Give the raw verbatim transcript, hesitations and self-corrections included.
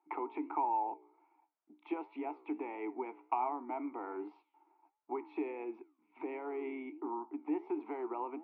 coaching call just yesterday with our members, which is very, this is very relevant